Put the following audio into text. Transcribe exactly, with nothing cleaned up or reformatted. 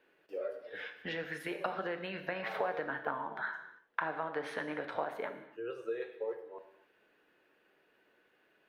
Je vous ai ordonné vingt fois de m'attendre avant de sonner le troisième. Je veux juste dire, faut que moi.